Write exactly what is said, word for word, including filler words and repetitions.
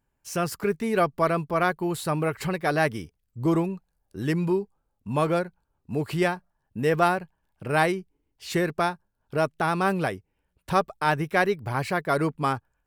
संस्कृति र परम्पराको संरक्षणका लागि गुरुङ, लिम्बू, मगर, मुखिया, नेवार, राई, शेर्पा र तामाङलाई थप आधिकारिक भाषाका रूपमा